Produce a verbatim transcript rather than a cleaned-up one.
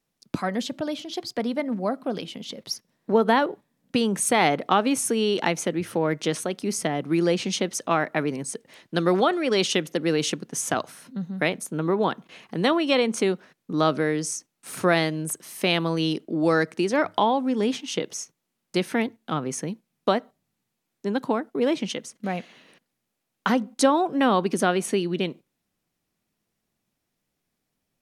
partnership relationships, but even work relationships. Well, that being said, obviously, I've said before, just like you said, relationships are everything. It's number one relationship is the relationship with the self, mm-hmm. right? It's number one. And then we get into lovers, friends, family, work. These are all relationships. Different, obviously, but in the core, relationships. Right. I don't know, because obviously we didn't